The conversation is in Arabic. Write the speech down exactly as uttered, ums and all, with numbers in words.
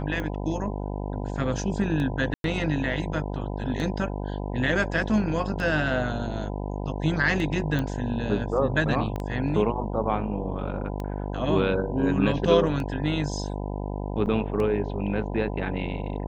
لعبة كورة، فبشوف البدنيا اللعيبة بتوع الإنتر، اللعيبة بتاعتهم واخدة تقييم عالي جدا في ال- في بالظبط البدني، اه فاهمني؟ تورام طبعا و... اه والناس اللي ولوتارو مارتينيز. ودوم فرويس والناس ديت يعني